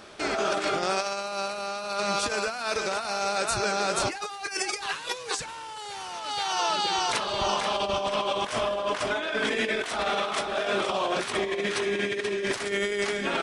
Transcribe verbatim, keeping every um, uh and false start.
چه در قتل یه بار دیگه همون شد